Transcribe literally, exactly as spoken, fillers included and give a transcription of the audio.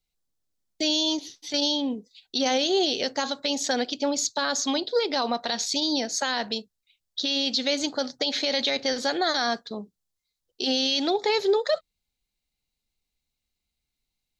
Sim, sim. E aí eu tava pensando aqui tem um espaço muito legal, uma pracinha, sabe? Que de vez em quando tem feira de artesanato. E não teve nunca